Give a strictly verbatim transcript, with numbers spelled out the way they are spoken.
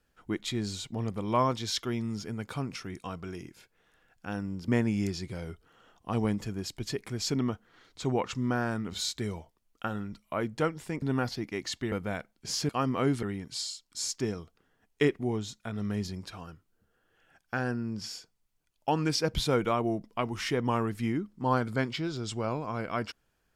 which is one of the largest screens in the country, I believe. And many years ago, I went to this particular cinema to watch Man of Steel. And I don't think cinematic experience that I'm over it still. It was an amazing time. And on this episode, I will I will share my review, my adventures as well. I, I